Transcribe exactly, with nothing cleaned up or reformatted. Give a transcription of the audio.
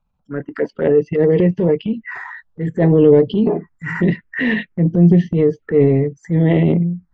matemáticas para decir, a ver, esto va aquí, este ángulo va aquí. Entonces, sí, este, sí me,